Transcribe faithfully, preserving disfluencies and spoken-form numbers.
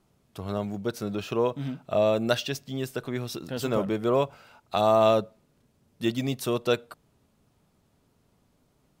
tohle nám vůbec nedošlo. Mm-hmm. A naštěstí nic takového se, se neobjevilo a jediný co, tak